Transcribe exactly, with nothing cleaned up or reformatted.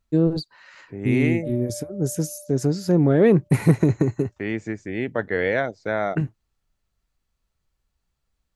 y, Sí, y eso, esos, esos se mueven. sí, sí, sí, para que veas, o sea,